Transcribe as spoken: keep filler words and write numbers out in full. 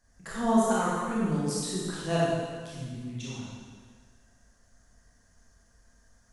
Because our criminal's too clever, Kennedy rejoined.